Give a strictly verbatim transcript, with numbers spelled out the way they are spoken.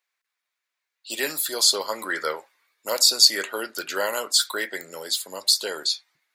He didn't feel so hungry, though, not since he had heard the drown-out scraping noise from upstairs.